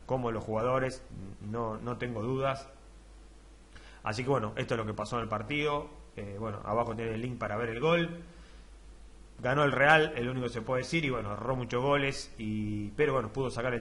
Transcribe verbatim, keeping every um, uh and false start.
como los jugadores, no, no tengo dudas. Así que bueno, esto es lo que pasó en el partido. Eh, bueno, abajo tiene el link para ver el gol. Ganó el Real, el único que se puede decir, y bueno, erró muchos goles, y pero bueno, pudo sacar el